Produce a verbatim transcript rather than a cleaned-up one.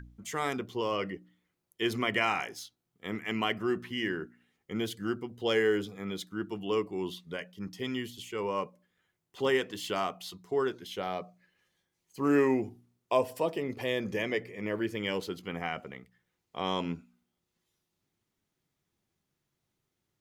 I'm trying to plug is my guys and, and my group here, and this group of players and this group of locals that continues to show up, play at the shop, support at the shop through a fucking pandemic and everything else that's been happening. Um,